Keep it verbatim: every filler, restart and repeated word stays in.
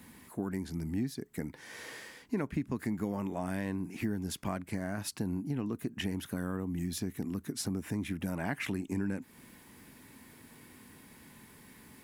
recordings and the music. And, you know, people can go online here in this podcast and, you know, look at James Gallardo music and look at some of the things you've done. Actually, Internet